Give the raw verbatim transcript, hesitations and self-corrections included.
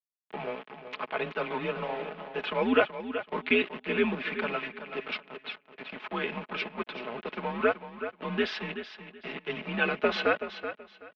como aparenta el gobierno de Extremadura, porque debe modificar la ley de presupuestos. Es decir, fue en un presupuesto de la Junta de Extremadura donde se eh, elimina la tasa